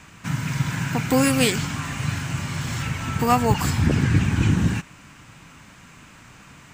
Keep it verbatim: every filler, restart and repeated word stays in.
Поплыли. Плавок.